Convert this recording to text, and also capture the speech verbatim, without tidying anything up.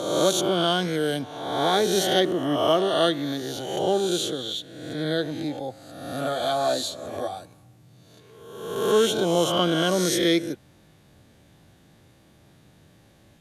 What's going on here, and why this type of rebuttal argument is a total disservice to the American people and our allies abroad. First and most fundamental mistake that